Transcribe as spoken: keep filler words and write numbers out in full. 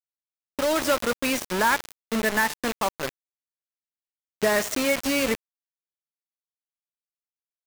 crores of rupees lacked in the national coffers. The C A G